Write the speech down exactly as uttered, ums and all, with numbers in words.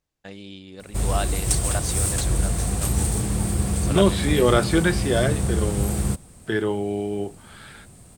hay rituales, oraciones seguramente, ¿no? No, sí, Solamente oraciones sí hay, pero, pero